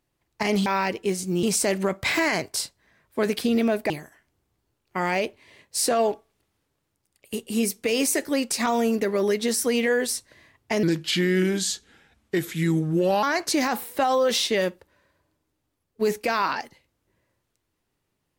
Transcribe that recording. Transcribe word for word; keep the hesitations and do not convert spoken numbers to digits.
and God is near. He said, repent, for the kingdom of God is near. All right? So he's basically telling the religious leaders and the Jews, if you want to have fellowship with God,